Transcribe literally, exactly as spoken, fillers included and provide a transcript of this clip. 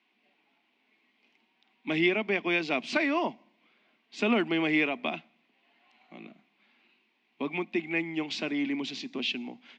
Mahirap eh, Kuya Zap. Sa'yo. Sa Lord, may mahirap ba? Wala. Huwag mong tignan yung sarili mo sa sitwasyon mo.